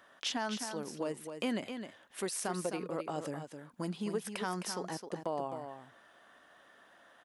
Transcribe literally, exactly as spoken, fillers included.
Chancellor was in it for somebody or other when he was counsel at the bar.